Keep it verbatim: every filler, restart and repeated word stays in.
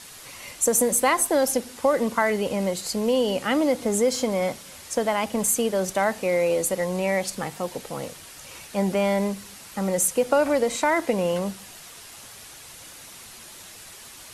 So since that's the most important part of the image to me, I'm going to position it so that I can see those dark areas that are nearest my focal point. And then I'm going to skip over the sharpening